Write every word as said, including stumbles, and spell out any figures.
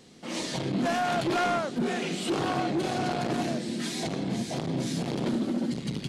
Never be silent.